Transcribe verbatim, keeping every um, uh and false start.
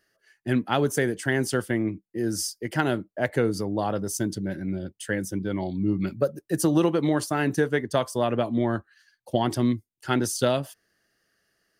And I would say that transurfing is, it kind of echoes a lot of the sentiment in the transcendental movement, but it's a little bit more scientific. It talks a lot about more quantum kind of stuff.